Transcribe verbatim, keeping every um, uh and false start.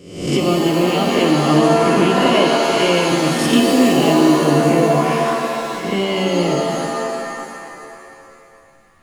一番自分に合ってるのかなって振り返って突き詰めてやるんですよ。